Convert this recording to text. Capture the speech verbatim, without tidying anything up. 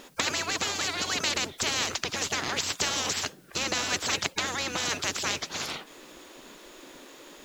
I mean, we've only really made a dent because there are still, you know, it's like every month, it's like,